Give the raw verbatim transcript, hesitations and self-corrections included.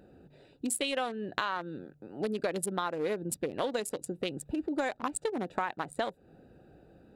You see it on um, when you go to Zomato, Urban Spoon, all those sorts of things. People go, I still want to try it myself.